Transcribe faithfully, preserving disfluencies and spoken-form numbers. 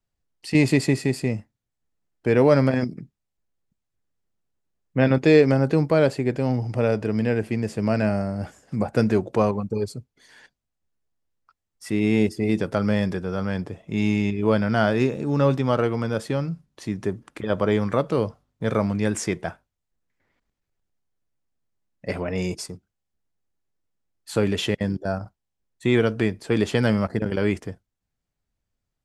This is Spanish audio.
Sí, sí, sí, sí, sí. Pero bueno, me, me anoté, me anoté un par, así que tengo para terminar el fin de semana bastante ocupado con todo eso. Sí, sí, totalmente, totalmente. Y bueno, nada, y una última recomendación, si te queda por ahí un rato, Guerra Mundial Z. Es buenísimo. Soy Leyenda. Sí, Brad Pitt, Soy Leyenda, me imagino que la viste.